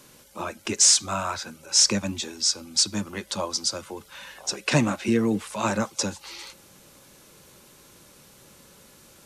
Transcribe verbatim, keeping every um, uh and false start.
like Get Smart and the Scavengers and Suburban Reptiles and so forth. So he came up here all fired up to